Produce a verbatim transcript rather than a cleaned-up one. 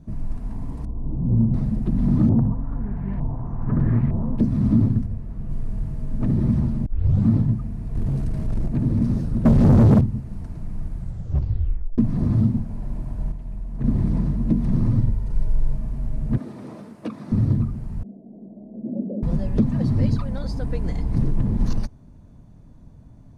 Stopping there.